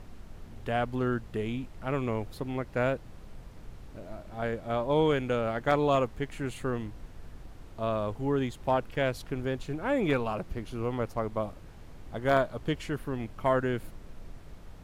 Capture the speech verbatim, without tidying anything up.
Dabbler Date. I don't know, something like that. I, I uh, oh, and uh, I got a lot of pictures from uh, Who Are These Podcasts convention. I didn't get a lot of pictures. What am I talking about? I got a picture from Cardiff